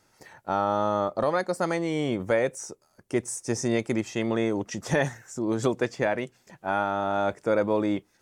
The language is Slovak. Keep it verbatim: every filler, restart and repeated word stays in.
Uh, rovnako sa mení vec, keď ste si niekedy všimli, určite sú žlté čiary, uh, ktoré boli